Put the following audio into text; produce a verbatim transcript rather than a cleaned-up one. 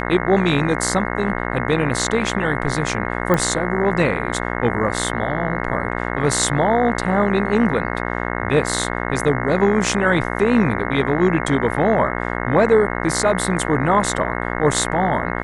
It will mean that something had been in a stationary position for several days over a small part of a small town in England. This is the revolutionary thing that we have alluded to before. Whether the substance were nostoc or spawn